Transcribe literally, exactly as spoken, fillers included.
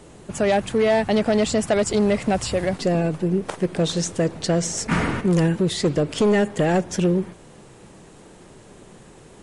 co ja czuję, a niekoniecznie stawiać innych nad siebie. Chciałabym wykorzystać czas na pójście do kina, teatru.